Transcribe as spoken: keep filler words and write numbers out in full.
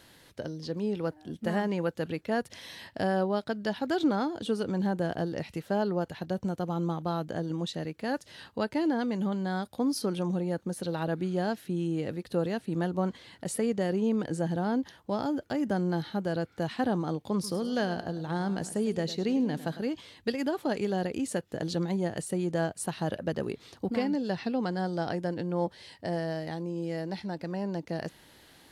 الجميل والتهاني والتبريكات. آه وقد حضرنا جزء من هذا الاحتفال وتحدثنا طبعا مع بعض المشاركات، وكان منهن قنصل جمهورية مصر العربية في فيكتوريا في ملبون السيدة ريم زهران، وأيضا حضرت حرم القنصل العام السيدة شيرين فخري، بالإضافة إلى رئيسة الجمعية السيدة سحر بدوي. وكان نعم. الحلو منال أيضا أنه آه يعني نحن كمان ك